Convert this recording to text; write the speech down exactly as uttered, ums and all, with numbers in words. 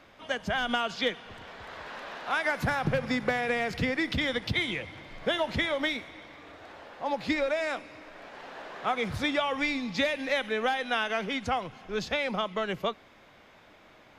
That timeout shit. I ain't got time to play with these badass kids. These kids will kill you. They gonna kill me. I'm gonna kill them. I can see y'all reading Jed and Ebony right now. I can hear you talking. It's a shame how Bernie fuck.